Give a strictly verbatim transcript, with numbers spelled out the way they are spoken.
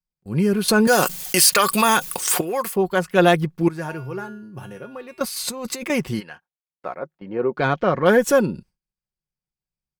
उनीहरूसँग स्टकमा फोर्ड फोकसका लागि पुर्जाहरू होलान् भनेर मैले त सोचेकै थिइनँ, तर तिनीहरू कहाँ त रहेछन्।